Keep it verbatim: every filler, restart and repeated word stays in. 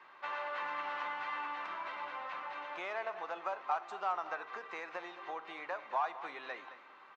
கேரள முதல்வர் அச்சுதானந்தருக்கு தேர்தலில் போட்டியிட வாய்ப்பு இல்லை.